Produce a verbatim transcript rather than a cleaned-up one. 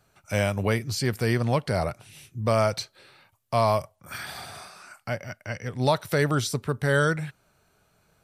and wait and see if they even looked at it. But uh, I, I, luck favors the prepared.